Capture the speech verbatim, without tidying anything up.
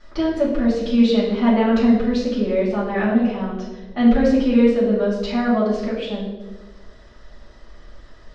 Tons of persecution had now turned persecutors on their own account, and persecutors of the most terrible description.